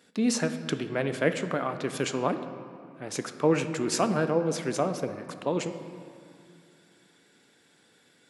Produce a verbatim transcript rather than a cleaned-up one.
These have to be manufactured by artificial light, as exposure to sunlight always results in an explosion.